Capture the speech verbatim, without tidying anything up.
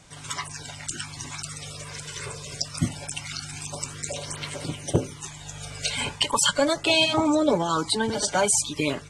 結構魚系のものはうちの犬たち大好きで、